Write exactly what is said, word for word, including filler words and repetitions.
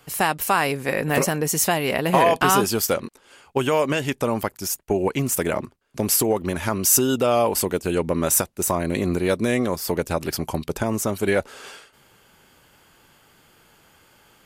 Fab Five när det sändes i Sverige, eller hur? Ja, precis, ah. just det. Och jag, mig hittade de faktiskt på Instagram. De såg min hemsida och såg att jag jobbar med setdesign och inredning och såg att jag hade liksom kompetensen för det.